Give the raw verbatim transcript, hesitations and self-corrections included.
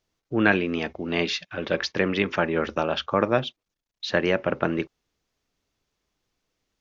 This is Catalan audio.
Una línia que uneix els extrems inferiors de les cordes seria perpendicular.